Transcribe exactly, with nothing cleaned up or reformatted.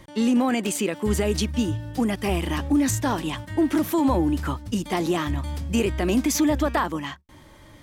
Limone di Siracusa E G P. Una terra, una storia, un profumo unico, italiano, direttamente sulla tua tavola.